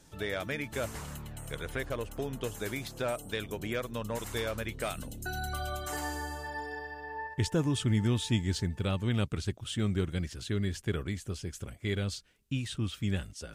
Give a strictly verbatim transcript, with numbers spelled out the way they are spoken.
de América, que refleja los puntos de vista del gobierno norteamericano. Estados Unidos sigue centrado en la persecución de organizaciones terroristas extranjeras y sus finanzas.